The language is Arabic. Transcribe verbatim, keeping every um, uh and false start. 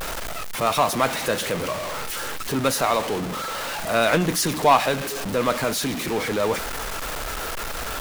فخلاص ما تحتاج كاميرا، تلبسها على طول. عندك سلك واحد بدل ما كان سلك يروح إلى وحدة